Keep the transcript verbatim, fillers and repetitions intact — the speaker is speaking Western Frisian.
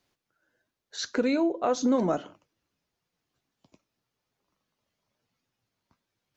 Skriuw as nûmer.